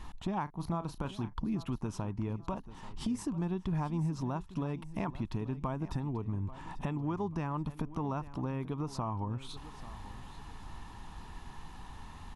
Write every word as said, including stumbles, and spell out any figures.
Jack was not especially pleased with this idea, but he submitted to having his left leg amputated by the Tin Woodman, and whittled down to fit the left leg of the Sawhorse.